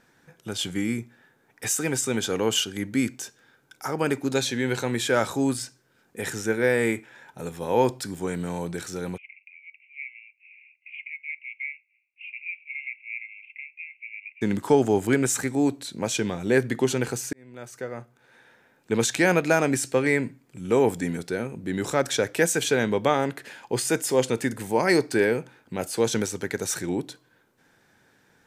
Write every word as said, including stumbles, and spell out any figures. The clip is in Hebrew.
לשביעי, עשרים עשרים ושלוש, ריבית ארבע נקודה שבעים וחמישה אחוז, החזרי הלוואות גבוהים מאוד, החזרי משכנתא. למכור ועוברים לסחירות, מה שמעלה את ביקוש הנכסים להשכרה. למשקיעי הנדל"ן המספרים לא עובדים יותר, במיוחד כשהכסף שלהם בבנק עושה תשואה שנתית גבוהה יותר מהתשואה שמספקת הסחירות.